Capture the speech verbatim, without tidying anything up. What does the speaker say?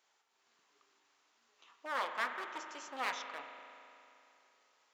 ой какой ты стесняшка